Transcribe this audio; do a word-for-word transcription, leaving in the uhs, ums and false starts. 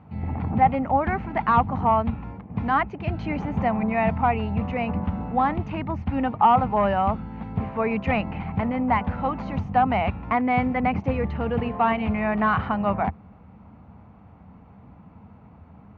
that in order for the alcohol not to get into your system when you're at a party, you drink one tablespoon of olive oil before you drink, and then that coats your stomach, and then the next day you're totally fine and you're not hungover.